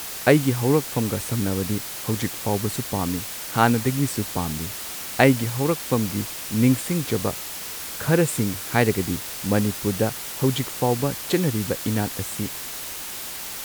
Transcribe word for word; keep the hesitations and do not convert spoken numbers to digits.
ꯑꯩꯒꯤ ꯍꯧꯔꯛꯐꯝꯒ ꯁꯝꯅꯕꯗꯤ ꯍꯧꯖꯤꯛ ꯐꯥꯎꯕꯁꯨ ꯄꯥꯝꯃꯤ ꯍꯥꯟꯅꯗꯒꯤꯁꯨ ꯄꯥꯝꯂꯤ꯫ ꯑꯩꯒꯤ ꯍꯧꯔꯛꯐꯝꯒꯤ ꯅꯤꯡꯁꯤꯡꯖꯕ ꯈꯔꯁꯤꯡ ꯍꯥꯏꯔꯒꯗꯤ ꯃꯅꯤꯄꯨꯔꯗ ꯍꯧꯖꯤꯛ ꯐꯥꯎꯕ ꯆꯠꯅꯔꯤꯕ ꯏꯅꯥꯠ ꯑꯁꯤ